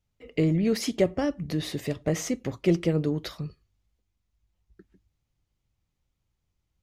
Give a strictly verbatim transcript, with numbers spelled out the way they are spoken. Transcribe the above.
est lui aussi capable de se faire passer pour quelqu'un d'autre.